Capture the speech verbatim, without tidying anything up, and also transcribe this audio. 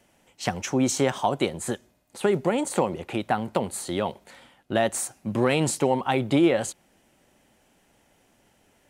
想出一些好点子。所以 brainstorm 也可以当动词用。Let's brainstorm ideas